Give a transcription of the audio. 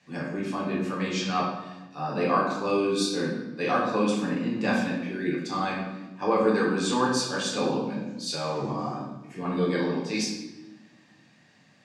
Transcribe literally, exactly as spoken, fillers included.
We have refund information up. Uh, they are closed. They're, they are closed for an indefinite period of time. However, their resorts are still open. So uh, if you want to go get a little taste